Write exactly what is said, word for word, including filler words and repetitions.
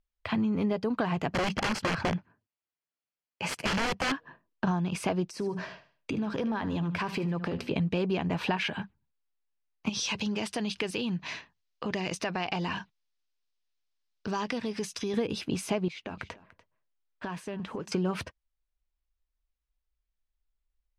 kann ihn in der Dunkelheit aber nicht ausmachen. »Ist er da?« raune ich Savvy zu, die noch immer an ihrem Kaffee nuckelt wie ein Baby an der Flasche. »Ich habe ihn gestern nicht gesehen. Oder ist er bei Ella?« Vage registriere ich, wie Savvy stockt. Rasselnd holt sie Luft.